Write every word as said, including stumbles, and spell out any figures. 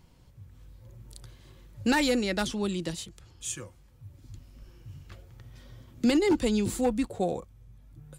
Na ye ne da so leadership. Sure. Mene mpanyimfo bi ko